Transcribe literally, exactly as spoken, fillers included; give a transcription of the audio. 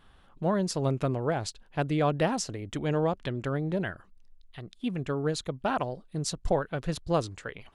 more insolent than the rest, had the audacity to interrupt him during dinner, and even to risk a battle in support of his pleasantry.